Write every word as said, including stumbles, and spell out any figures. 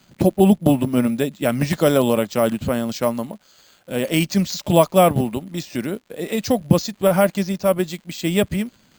topluluk buldum önümde. Yani müzikal olarak Cahil, lütfen yanlış anlama. Eğitimsiz kulaklar buldum bir sürü. E, çok basit ve herkese hitap edecek bir şey yapayım.